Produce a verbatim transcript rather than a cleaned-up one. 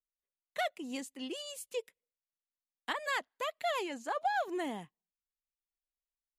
как ест листик. Она такая забавная!»